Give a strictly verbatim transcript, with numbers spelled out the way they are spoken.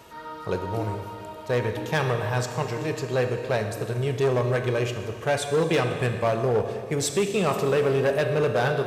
Hello, good morning. David Cameron has contradicted Labour claims that a new deal on regulation of the press will be underpinned by law. He was speaking after Labour leader Ed Miliband